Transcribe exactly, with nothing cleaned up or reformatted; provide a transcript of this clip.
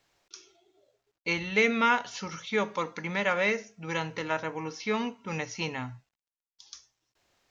El lema surgió por primera vez durante la Revolución tunecina.